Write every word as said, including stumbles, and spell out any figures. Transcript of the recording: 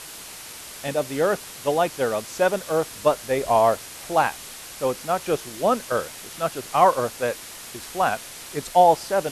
And of the earth, the like thereof, seven earth, but they are flat. So it's not just one earth, it's not just our earth that is flat, it's all seven